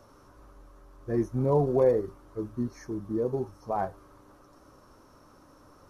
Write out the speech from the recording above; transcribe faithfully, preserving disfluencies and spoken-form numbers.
There is no way a bee should be able to fly.